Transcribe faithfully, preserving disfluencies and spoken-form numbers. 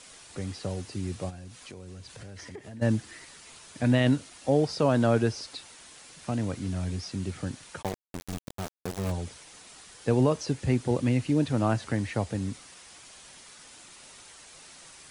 being sold to you by a joyless person. And then, and then also I noticed, funny what you notice in different cultures of the world. There were lots of people. I mean, if you went to an ice cream shop in